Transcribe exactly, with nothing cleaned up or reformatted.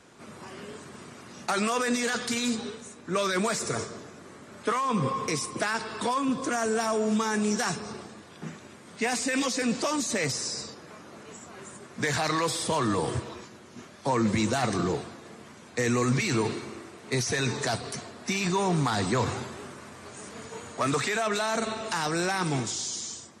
Al no venir aquí, lo demuestra. Trump está contra la humanidad. ¿Qué hacemos entonces? Dejarlo solo, olvidarlo. El olvido es el castigo mayor. Cuando quiera hablar, hablamos.